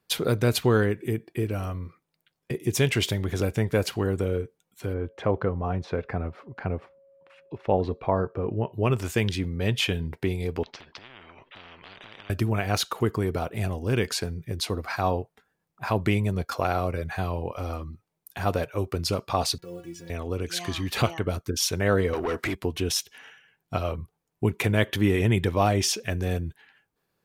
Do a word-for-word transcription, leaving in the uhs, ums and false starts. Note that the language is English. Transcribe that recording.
that's where it, it, it, um, it's interesting because I think that's where the, the telco mindset kind of, kind of falls apart. But one, one of the things you mentioned being able to do, um, I, I do want to ask quickly about analytics and, and sort of how, how being in the cloud and how, um, how that opens up possibilities in analytics. Yeah, Cause you talked yeah. about this scenario where people just, um, would connect via any device and then